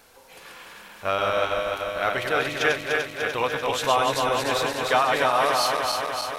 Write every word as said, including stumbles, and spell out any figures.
Já bych chtěl říct, že tohleto poslání samozřejmě se týká i nás.